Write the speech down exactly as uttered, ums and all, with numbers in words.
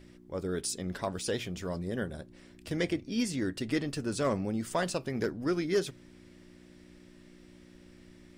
whether it's in conversations or on the internet, can make it easier to get into the zone when you find something that really is